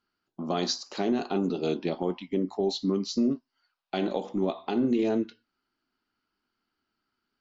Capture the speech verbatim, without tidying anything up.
weist keine andere der heutigen Kursmünzen ein auch nur annähernd